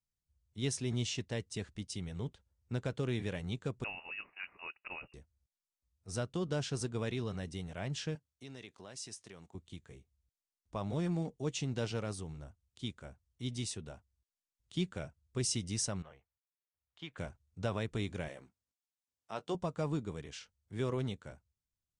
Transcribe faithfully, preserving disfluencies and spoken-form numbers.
Если не считать тех пяти минут, на которые Вероника по... Зато Даша заговорила на день раньше и нарекла сестренку Кикой. По-моему, очень даже разумно. Кика, иди сюда. Кика, посиди со мной. Кика, давай поиграем. А то пока выговоришь, Вероника.